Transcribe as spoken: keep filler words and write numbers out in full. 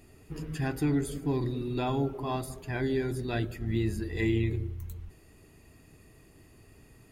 Caters for low-cost carriers like Wizz Air.